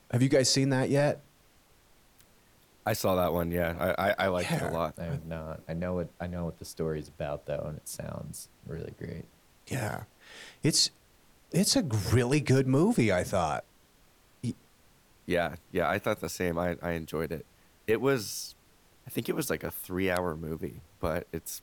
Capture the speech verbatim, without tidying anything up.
Have you guys seen that yet? I saw that one. Yeah, I I, I liked yeah. it a lot. I have not. I know what I know what the story's about though, and it sounds really great. Yeah, it's it's a really good movie. I thought. Yeah, yeah, I thought the same. I I enjoyed it. It was, I think it was like a three-hour movie, but it's